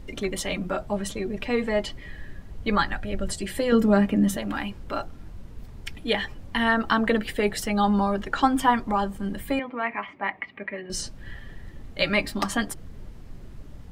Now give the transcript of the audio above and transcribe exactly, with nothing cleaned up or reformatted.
the same, but obviously with COVID you might not be able to do field work in the same way. But yeah, um, I'm going to be focusing on more of the content rather than the field work aspect because it makes more sense.